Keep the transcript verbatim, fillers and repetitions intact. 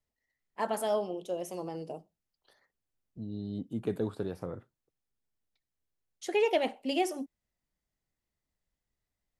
Ha pasado mucho de ese momento. ¿Y, y qué te gustaría saber? Yo quería que me expliques un